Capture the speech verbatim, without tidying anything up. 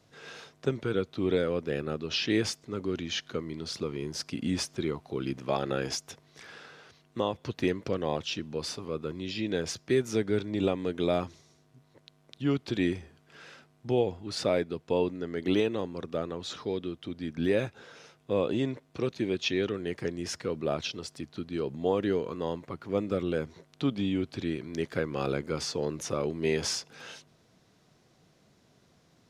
Temperature od ena do šest, na Goriškem in v Slovenski Istri okoli dvanajst. No, potem po noči bo seveda nižine spet zagrnila megla. Jutri bo vsaj dopoldne megleno, morda na vzhodu tudi dlje, in proti večeru nekaj nizke oblačnosti tudi ob morju, no, ampak vendarle tudi jutri nekaj malega sonca vmes.